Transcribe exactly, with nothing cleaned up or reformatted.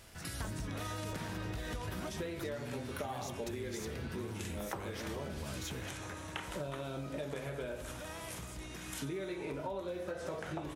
Tweederde van totaal aantal leerlingen in Bloemendaal. Um, en we hebben leerlingen in alle leeftijdscategorieën.